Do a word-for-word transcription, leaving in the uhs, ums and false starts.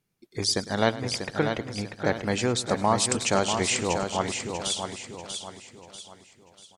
is an analytical technique that measures the mass-to-charge ratio of molecules.